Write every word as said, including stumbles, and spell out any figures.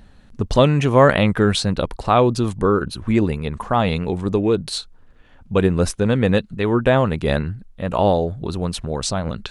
The plunge of our anchor sent up clouds of birds wheeling and crying over the woods. But in less than a minute they were down again, and all was once more silent.